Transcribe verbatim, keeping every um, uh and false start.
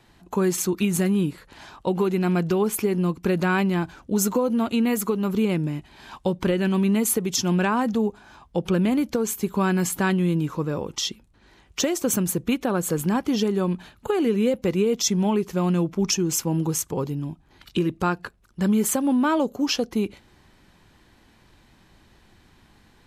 koje su iza njih, o godinama dosljednog predanja u zgodno i nezgodno vrijeme, o predanom i nesebičnom radu, o plemenitosti koja nastanjuje njihove oči. Često sam se pitala sa znatiželjom koje li lijepe riječi molitve one upućuju svom Gospodinu, ili pak da mi je samo malo kušati